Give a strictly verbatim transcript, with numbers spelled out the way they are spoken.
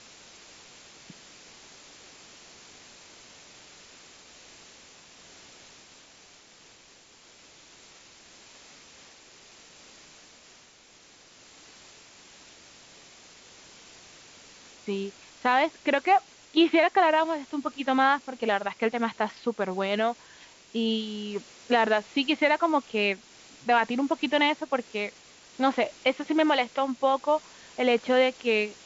Sí, ¿sabes? Creo que quisiera que habláramos de esto un poquito más porque la verdad es que el tema está súper bueno y la verdad sí quisiera como que debatir un poquito en eso porque, no sé, eso sí me molesta un poco el hecho de que